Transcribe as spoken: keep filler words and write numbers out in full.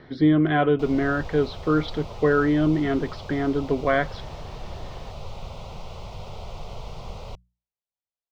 The museum added America's first aquarium and expanded the wax